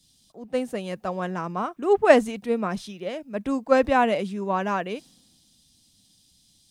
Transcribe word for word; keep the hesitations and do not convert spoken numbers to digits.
ဦးသိန်းစိန်ရဲ့တဝန်လာမှာလူ့အဖွဲ့အစည်းအတွင်းမှာရှိတယ်မတူကွဲပြားတဲ့အယူဝါဒတွေ